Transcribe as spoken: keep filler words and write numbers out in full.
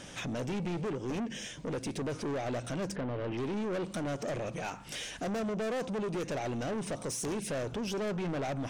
حمادي ببلغين والتي تبث على قناة كندا الجيري والقناة الرابعة. أما مباراة بلدية العلماء وفاق الصيف فتجرى بملعب